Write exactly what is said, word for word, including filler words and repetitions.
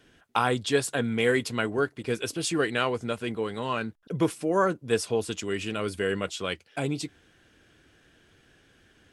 I just am married to my work because, especially right now with nothing going on, before this whole situation, I was very much like, I need to